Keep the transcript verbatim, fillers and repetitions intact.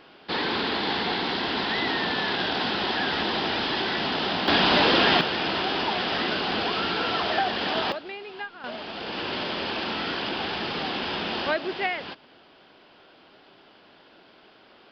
Ba't may inig na ka? Hoy, buset!